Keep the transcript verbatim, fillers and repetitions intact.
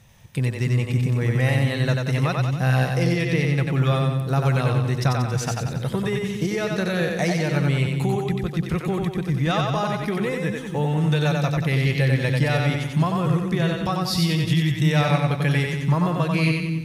කෙනෙක් දෙන්නෙක් ඉතින් ඔය මෑණියන්ලත් එහෙමත් එළියට එන්න පුළුවන් ලබන අවුරුද්දේ ඡන්ද සටනට. හොඳේ. ඒ අතර ඇයි අර මේ කෝටිපති ප්‍රකෝටිපති ව්‍යාපාරිකයෝ නේද? ඕන්දලත් අපිට එළියට ඇවිල්ලා කියාවි මම රුපියල් පන්සීයෙන් ජීවිතය ආරම්භ කළේ මම මගේ